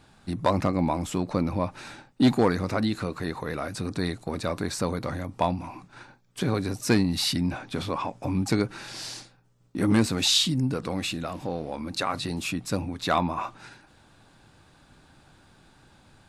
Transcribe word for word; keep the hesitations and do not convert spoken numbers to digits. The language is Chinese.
你帮他个忙纾困的话，一过了以后他立刻可以回来，这个对国家对社会都要帮忙。最后就是振兴啊，就说好，我们这个有没有什么新的东西，然后我们加进去，政府加码。